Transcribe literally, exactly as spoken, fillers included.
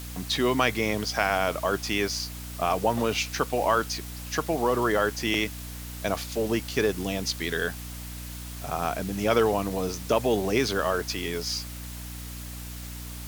Two of my games had R Ts. Uh, one was triple R T, triple rotary R T, and a fully kitted land speeder. Uh, and then the other one was double laser R Ts.